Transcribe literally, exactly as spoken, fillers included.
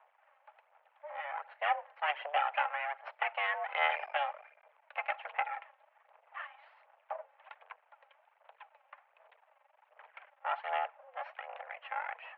And looks good. So I should be able to drop my air with this pick in, and boom, it gets repaired. Nice. Also need this thing to recharge.